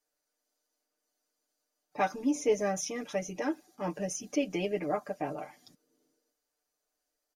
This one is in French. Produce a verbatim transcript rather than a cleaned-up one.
Parmi ses anciens présidents, on peut citer David Rockefeller.